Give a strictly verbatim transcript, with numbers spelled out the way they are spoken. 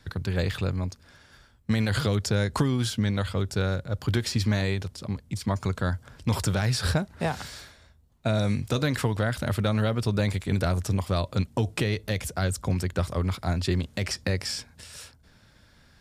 te regelen. Want minder grote crews, minder grote uh, producties mee. Dat is allemaal iets makkelijker nog te wijzigen. Ja. Um, dat denk ik voor ook werkt. En voor Down the Rabbit Hole denk ik inderdaad dat er nog wel een oké okay act uitkomt. Ik dacht ook nog aan Jamie X X.